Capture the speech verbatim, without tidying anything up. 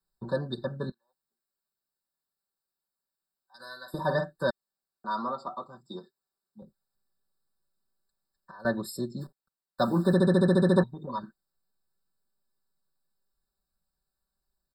كان بيحب ال... انا انا في حاجات انا عمال اسقطها كتير. على جثتي. طب قول كده كده كده كده كده كده كده معاك.